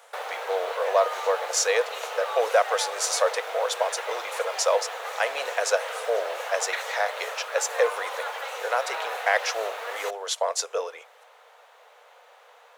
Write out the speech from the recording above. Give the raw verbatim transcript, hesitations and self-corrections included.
people, or a lot of people are going to say it, that, oh, that person needs to start taking more responsibility for themselves. I mean as a whole, as a package, as everything. They're not taking actual, real responsibility.